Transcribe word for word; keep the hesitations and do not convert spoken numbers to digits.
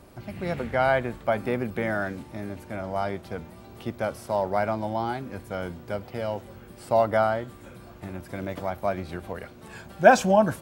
I think we have a guide by David Barron, and it's going to allow you to keep that saw right on the line. It's a dovetail saw guide, and it's going to make life a lot easier for you. That's wonderful.